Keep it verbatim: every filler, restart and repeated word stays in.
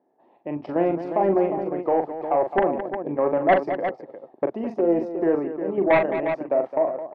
and drains finally into the Gulf of California in northern Mexico. But these days, barely any water makes it that far.